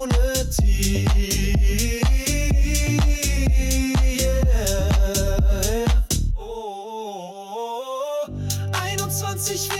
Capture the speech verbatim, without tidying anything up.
unity. Yeah. Oh, einundzwanzig